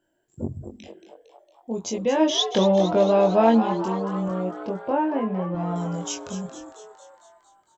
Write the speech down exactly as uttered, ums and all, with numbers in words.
У тебя что, голова не думает, тупая Миланочка?